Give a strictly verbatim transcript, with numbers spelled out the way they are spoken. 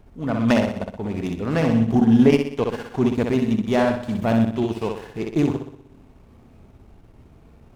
una merda come Grillo, non è un bulletto con i capelli bianchi, vanitoso e, e